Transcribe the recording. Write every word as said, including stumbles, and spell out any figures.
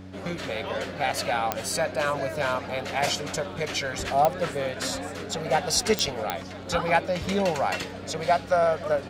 Bootmaker, Pascal, has sat down with him and actually took pictures of the boots. So we got the stitching right. So we got the heel right. So we got the, the,